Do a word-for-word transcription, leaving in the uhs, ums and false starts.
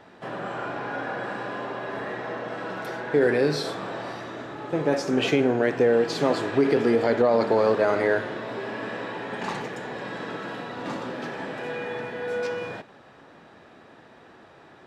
Here it is. I think that's the machine room right there. It smells wickedly of hydraulic oil down here.